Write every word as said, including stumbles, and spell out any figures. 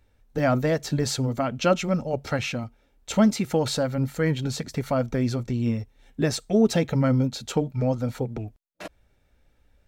They are there to listen without judgment or pressure, twenty-four seven, three hundred sixty-five days of the year. Let's all take a moment to talk more than football.